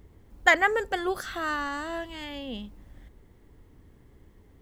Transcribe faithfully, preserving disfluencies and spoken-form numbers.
แต่นั่นมันเป็นลูกค้าไง